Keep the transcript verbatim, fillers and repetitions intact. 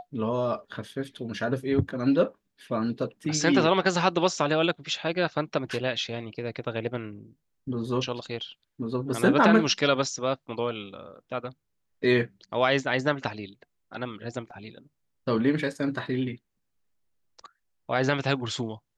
اللي هو خففت ومش عارف ايه والكلام ده، فانت بس انت بتيجي. طالما كذا حد بص عليه وقال لك مفيش حاجه، فانت ما تقلقش يعني، كده كده غالبا ان شاء الله بالظبط. خير. بالظبط بس انا انت دلوقتي عندي عملت مشكله بس بقى في موضوع ال- بتاع ده. ايه؟ هو عايز عايز نعمل تحليل. انا مش عايز اعمل تحليل انا. طب ليه مش عايز تعمل تحليل ليه؟ هو عايز نعمل تحليل جرثومه.